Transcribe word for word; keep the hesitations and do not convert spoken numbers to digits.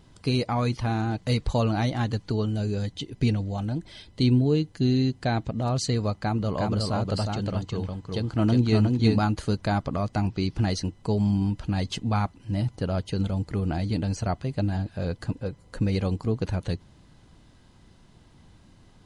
គេឲ្យថា Apple នឹងឯងអាចទទួលនៅពានរង្វាន់ហ្នឹងទីមួយគឺការផ្ដល់សេវាកម្មដ៏ល្អប្រសើរទៅដល់ជនរងគ្រោះអញ្ចឹងក្នុងហ្នឹងយើងយើងបានធ្វើការផ្ដល់តាំងពីផ្នែកសង្គមផ្នែកច្បាប់ណាទៅដល់ជនរងគ្រោះណែយើងដឹងស្រាប់ហើយកាលណាក្មេងរងគ្រោះគឺថាត្រូវ